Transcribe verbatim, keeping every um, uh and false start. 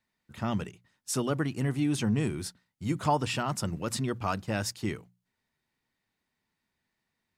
Comedy, celebrity interviews, or news, you call the shots on what's in your podcast queue.